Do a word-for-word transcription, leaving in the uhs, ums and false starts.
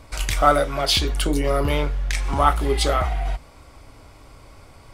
holla at my shit too, you know what I mean? I'm rocking with y'all.